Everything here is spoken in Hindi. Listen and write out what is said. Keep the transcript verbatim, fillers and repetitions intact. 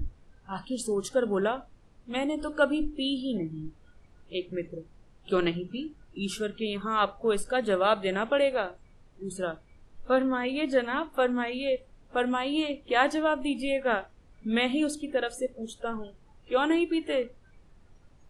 आखिर सोचकर बोला, मैंने तो कभी पी ही नहीं। एक मित्र, क्यों नहीं पी? ईश्वर के यहाँ आपको इसका जवाब देना पड़ेगा। दूसरा, फरमाइए जनाब, फरमाइए फरमाइए, क्या जवाब दीजिएगा? मैं ही उसकी तरफ से पूछता हूँ, क्यों नहीं पीते?